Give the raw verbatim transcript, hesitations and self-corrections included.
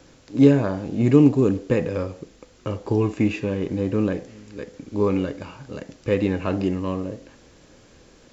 ya you don't go and pet a a goldfish right and you don't like like go and like like pet it and hug it and all right